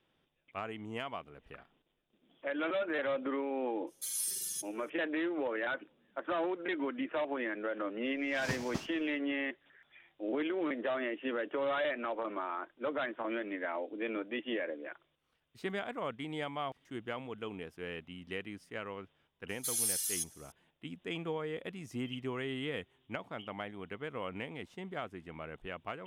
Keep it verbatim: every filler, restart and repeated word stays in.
ဘာတွေမြင်ရပါသလဲဖေအဲလောလောဆယ်တော့သူတို့ဟိုမဖြတ်သေးဘူးပေါ့ဗျာအစောအုပ်တစ်ကိုဒီဆောက်ဖို့ရန်အတွက်တော့မြေနေရာတွေကိုရှင်းလင်းခြင်းဝေလူဝင်ကြောင်းရဲ့ရှိပဲကြော်ရရဲ့နောက်ဘက်မှာလောက်ကင်ဆောင်ရွက်နေတာကိုဦးဇင်းတို့သိရှိရတယ်ဗျအရှင်ဗျအဲ့တော့ဒီနေရာမှာရွှေပြောင်းမှုလုပ်နေဆိုရယ်ဒီလေဒီဆရာတော်သတင်းသုံးခုနဲ့တိမ်ဆိုတာဒီတိမ်တော်ရဲ့အဲ့ဒီဇေဒီတော်ရဲ့နောက်ခံသမိုင်းလို့တပည့်တော်အနေငယ်ရှင်းပြစေချင်ပါတယ်ဖေဘာကြောင့်